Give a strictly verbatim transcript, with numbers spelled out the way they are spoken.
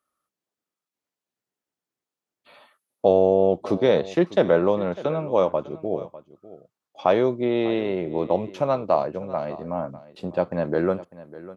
어, 그게 실제 멜론을 쓰는 거여가지고, 과육이 뭐 넘쳐난다, 이 정도는 아니지만, 진짜 그냥 멜론